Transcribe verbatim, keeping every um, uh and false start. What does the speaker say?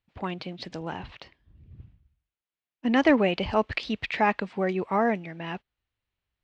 pointing to the left. Another way to help keep track of where you are on your map